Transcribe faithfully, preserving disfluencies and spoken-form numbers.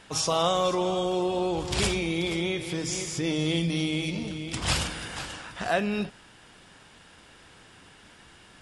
صاروا كيف السنين أنت